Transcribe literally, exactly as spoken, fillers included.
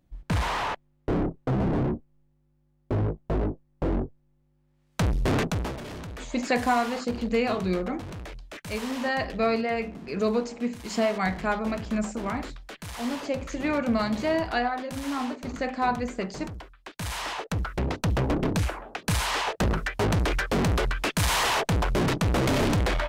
Filtre kahve çekirdeği alıyorum. Elimde böyle robotik bir şey var, kahve makinesi var. Onu çektiriyorum önce. Ayarlarımdan da filtre kahve seçip